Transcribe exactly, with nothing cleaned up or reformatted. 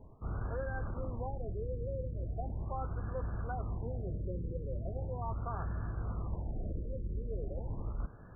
Look at that green water, dude. Wait a minute. Some spots it looks less green than there. I wonder how come. It looks weird, eh?